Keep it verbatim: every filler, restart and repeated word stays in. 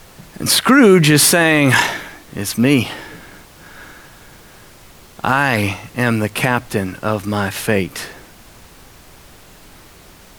And Scrooge is saying, it's me. I am the captain of my fate.